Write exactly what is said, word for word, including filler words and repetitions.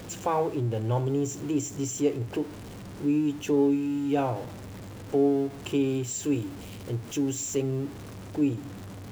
found in the nominees' list this year include Wee Cho Yaw, Poh Kay Swee, and Choo Seng Quee.